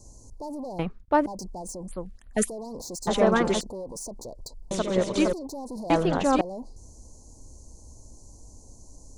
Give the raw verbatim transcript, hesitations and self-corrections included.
By the way, By the added Basil, as though anxious to change the disagreeable subject, subject. Do you think Jarvie here is a nice fellow?